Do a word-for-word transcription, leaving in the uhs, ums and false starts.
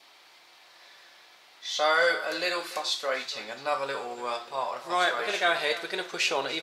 So, a little frustrating, another little uh, part of frustration. Right, we're going to go ahead, we're going to push on.